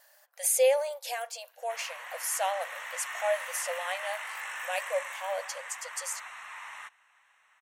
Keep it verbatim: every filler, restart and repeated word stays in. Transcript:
The Saline County portion of Solomon is part of the Salina Micropolitan Statistical